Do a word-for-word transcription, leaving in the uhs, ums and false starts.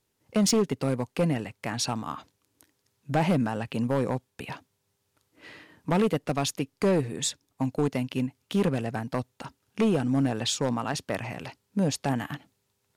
En silti toivo kenellekään samaa. Vähemmälläkin voi oppia. Valitettavasti köyhyys on kuitenkin kirvelevän totta liian monelle suomalaisperheelle, myös tänään.